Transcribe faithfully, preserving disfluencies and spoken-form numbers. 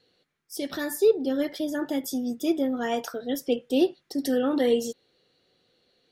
Ce principe de représentativité devra être respecté tout au long de l'existence.